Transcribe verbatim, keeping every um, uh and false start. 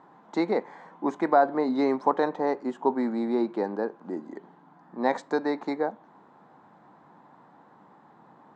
ठीक है। उसके बाद में ये इम्पोर्टेंट है, इसको भी वीवीआई के अंदर दीजिए। नेक्स्ट देखिएगा,